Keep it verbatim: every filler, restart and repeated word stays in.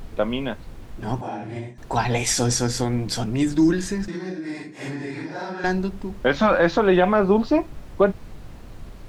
vitaminas. No, ¿cuál, cuál eso? Esos son, son mis dulces. ¿De, de, de qué estás hablando tú? ¿Eso, eso le llamas dulce? ¿Cuál?